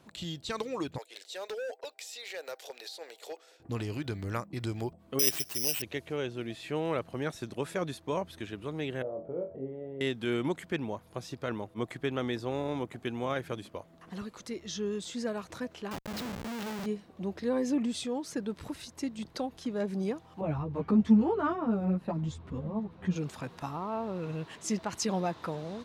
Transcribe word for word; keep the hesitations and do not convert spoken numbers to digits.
qui tiendront le temps qu'ils tiendront. Oxygène a promené son micro dans les rues de Melun et de Meaux. Oui, effectivement, j'ai quelques résolutions. La première, c'est de refaire du sport parce que j'ai besoin de maigrir un peu et de m'occuper de moi, principalement. M'occuper de ma maison, m'occuper de moi et faire du sport. Alors écoutez, je suis à la retraite là. Donc les résolutions, c'est de profiter du temps qui va venir. Voilà, bah, comme tout le monde, hein, euh, faire du sport, que je ne ferai pas, euh, c'est de partir en vacances.